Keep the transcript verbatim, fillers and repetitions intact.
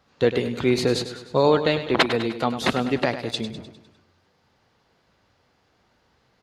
that increases over time typically comes from the packaging.